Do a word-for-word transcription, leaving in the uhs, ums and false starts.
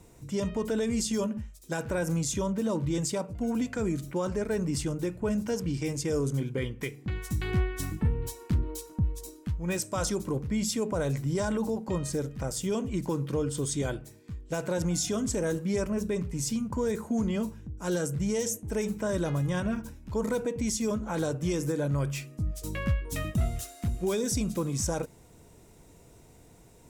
Tiempo Televisión, la transmisión de la audiencia pública virtual de rendición de cuentas vigencia dos mil veinte. Un espacio propicio para el diálogo, concertación y control social. La transmisión será el viernes veinticinco de junio a las diez treinta de la mañana, con repetición a las diez de la noche. Puedes sintonizar